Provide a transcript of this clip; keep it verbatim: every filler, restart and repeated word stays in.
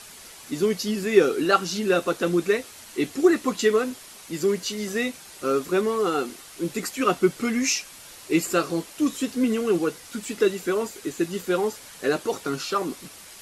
ils ont utilisé euh, l'argile, la pâte à modeler. Et pour les Pokémon, ils ont utilisé euh, vraiment euh, une texture un peu peluche. Et ça rend tout de suite mignon et on voit tout de suite la différence. Et cette différence, elle apporte un charme